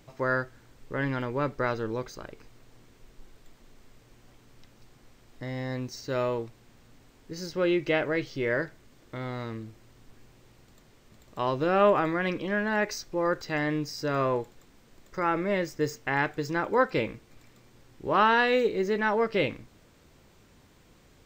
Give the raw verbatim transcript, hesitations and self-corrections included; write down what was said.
software running on a web browser looks like. And so this is what you get right here. Um, although I'm running Internet Explorer ten, so problem is this app is not working. Why is it not working?